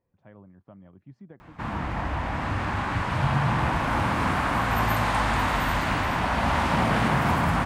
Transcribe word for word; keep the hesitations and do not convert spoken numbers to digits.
title in your thumbnail. If you see that click